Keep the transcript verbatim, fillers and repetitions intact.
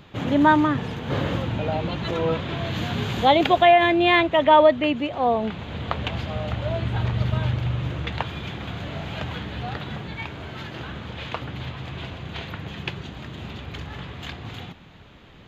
Hindi, mama. Salamat po. Galing po kayo niyan, Kagawad Baby Ong.